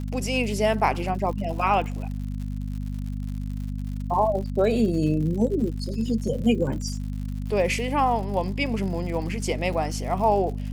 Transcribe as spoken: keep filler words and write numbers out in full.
不经意之间把这张照片挖了出来。哦，所以母女其实是姐妹关系。对，实际上我们并不是母女，我们是姐妹关系。然后